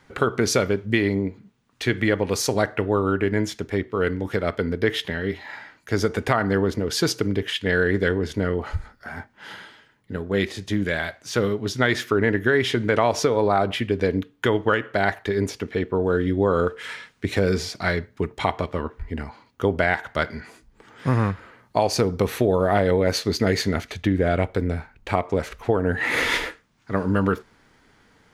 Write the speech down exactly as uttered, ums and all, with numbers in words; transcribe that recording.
purpose of it being to be able to select a word in Instapaper and look it up in the dictionary. Because at the time, there was no system dictionary. There was no uh, you know, way to do that. So it was nice for an integration that also allowed you to then go right back to Instapaper where you were, because I would pop up a, you know, go back button. Mm-hmm. Also, before iOS was nice enough to do that up in the top left corner. I don't remember